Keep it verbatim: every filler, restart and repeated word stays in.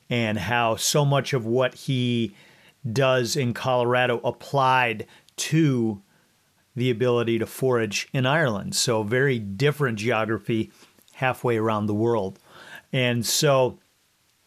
and how so much of what he does in Colorado applied to the ability to forage in Ireland. So very different geography halfway around the world. And so